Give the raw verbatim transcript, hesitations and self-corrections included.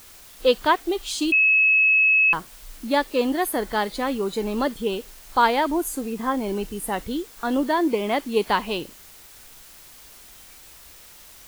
एकात्मिक शीत या केंद्र सरकारच्या योजनेमध्ये पायाभूत सुविधा निर्मितीसाठी अनुदान देण्यात येत आहे.